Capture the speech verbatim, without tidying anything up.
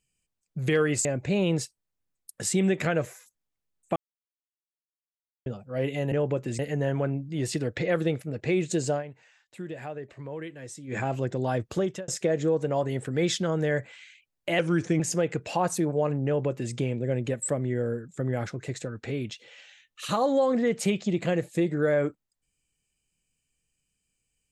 various campaigns seem to kind of find, right? And I know about this. And then when you see their everything from the page design through to how they promote it, and I see you have like the live playtest scheduled and all the information on there, everything somebody could possibly want to know about this game, they're going to get from your from your actual Kickstarter page. How long did it take you to kind of figure out